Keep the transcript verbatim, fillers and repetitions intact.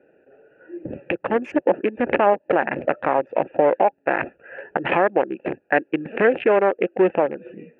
The concept of integral class accounts for octave and harmonic and inversional equivalency.